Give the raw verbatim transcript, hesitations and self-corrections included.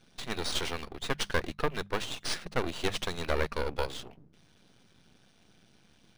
Niedostrzeżono ucieczkę i konny pościg schwytał ich jeszcze niedaleko obozu.